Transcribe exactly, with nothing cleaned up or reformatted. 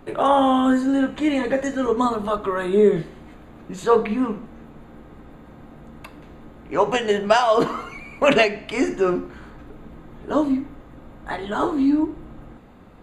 Like, oh, this little kitty. I got this little motherfucker right here. He's so cute. He opened his mouth when I kissed him. I love you. I love you.